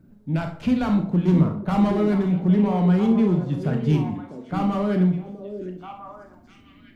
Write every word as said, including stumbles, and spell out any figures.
Na kila mkulima, kama wewe ni mkulima wa mahindi ujisajili. Kama wewe ni